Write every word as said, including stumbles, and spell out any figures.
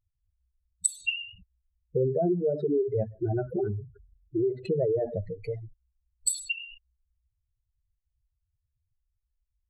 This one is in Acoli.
Pol dano wacho ni dek malo kwan mit ki layata keken.